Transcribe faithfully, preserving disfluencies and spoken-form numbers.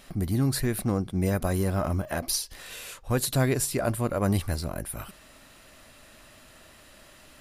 Bedienungshilfen und mehr barrierearme Apps. Heutzutage ist die Antwort aber nicht mehr so einfach.